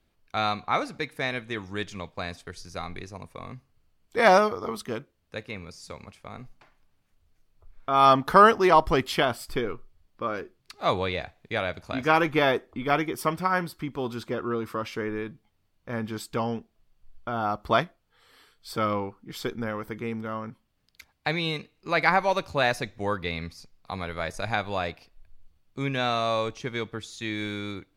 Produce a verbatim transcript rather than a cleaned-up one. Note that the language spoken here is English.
Um, I was a big fan of the original Plants versus. Zombies on the phone. Yeah, that was good. That game was so much fun. Um, currently, I'll play chess too, but oh well, yeah, you gotta have a class. You gotta get, you gotta get. Sometimes people just get really frustrated and just don't uh, play. So you're sitting there with a game going. I mean, like I have all the classic board games on my device. I have like Uno, Trivial Pursuit,